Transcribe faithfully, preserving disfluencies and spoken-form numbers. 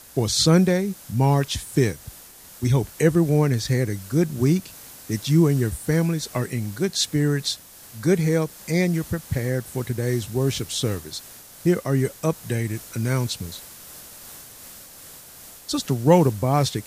for Sunday, March fifth. We hope everyone has had a good week, that you and your families are in good spirits, good health, and you're prepared for today's worship service. Here are your updated announcements. Sister Rhoda Bostic